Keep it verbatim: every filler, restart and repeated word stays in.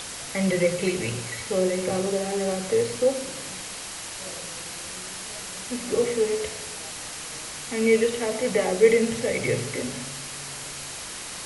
and directly weak. So like आपको ध्यान लगाते हैं इसको, go for it, and you just have to dab it inside your skin.